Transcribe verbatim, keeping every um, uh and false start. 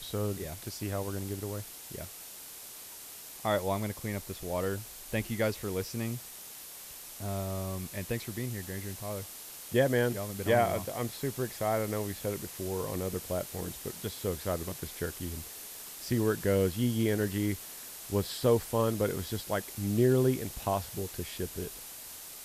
episode yeah. to see how we're going to give it away. Yeah. All right, well, I'm going to clean up this water. Thank you guys for listening. Um, and thanks for being here, Granger and Tyler. Yeah, man. Yeah, I'm super excited. I know we said it before on other platforms, but just so excited about this jerky and see where it goes. Yee Yee Energy was so fun, but it was just like nearly impossible to ship it